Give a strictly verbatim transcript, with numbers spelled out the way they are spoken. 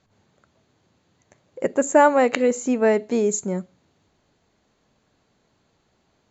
это самая красивая песня